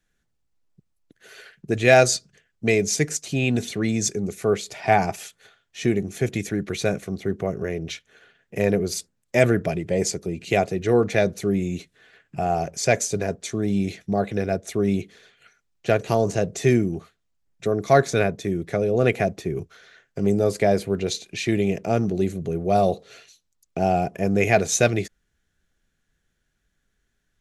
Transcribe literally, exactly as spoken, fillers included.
The Jazz made sixteen threes in the first half, shooting fifty-three percent from three-point range. And it was everybody, basically. Keontae George had three. Uh, Sexton had three. Markkanen had three. John Collins had two. Jordan Clarkson had two. Kelly Olynyk had two. I mean, those guys were just shooting it unbelievably well. Uh, and they had a seventy